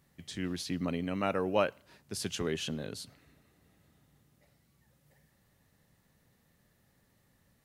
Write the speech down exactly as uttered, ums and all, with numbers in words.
to receive money, no matter what the situation is.